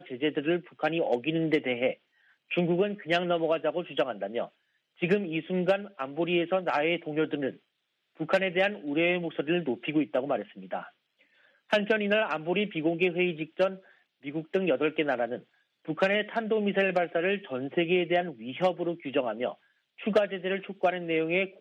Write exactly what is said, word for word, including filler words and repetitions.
제재들을 북한이 어기는 데 대해 중국은 그냥 넘어가자고 주장한다며 지금 이 순간 안보리에서 나의 동료들은 북한에 대한 우려의 목소리를 높이고 있다고 말했습니다. 한편 이날 안보리 비공개 회의 직전 미국 등 여덟 개 나라는 북한의 탄도미사일 발사를 전 세계에 대한 위협으로 규정하며 추가 제재를 촉구하는 내용의